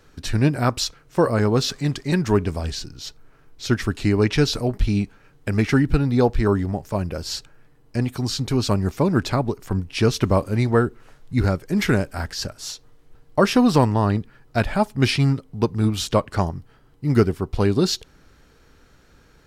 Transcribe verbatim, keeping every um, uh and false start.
the TuneIn apps for iOS and Android devices. Search for K O H S L P and make sure you put in the L P or you won't find us. And you can listen to us on your phone or tablet from just about anywhere you have internet access. Our show is online at half machine lip moves dot com. You can go there for playlist,